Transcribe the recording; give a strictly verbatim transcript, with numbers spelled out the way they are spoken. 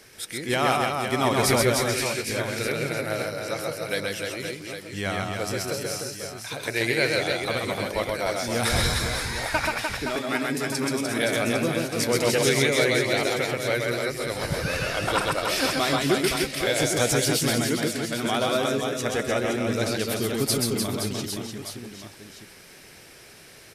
Es geht? Ja, ja, ja, genau. Das ist jetzt eine Sache. Ja, was ist das? Kann ja jeder sagen, aber noch ein Podcast. Ja. Genau, mein Intention ist eine andere. Das wollte ich auch hier, weil ich mein Glück, es ist tatsächlich mein Glück. Normalerweise, ich habe ja gerade gesagt, ich habe früher Kurzfilme gemacht.